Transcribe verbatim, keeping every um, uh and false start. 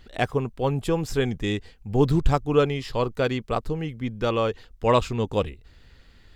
এখন পঞ্চম শ্রেণীতে বধূ ঠাকুরানী সরকারি প্রাথমিক বিদ্যালয় পড়াশুনো করে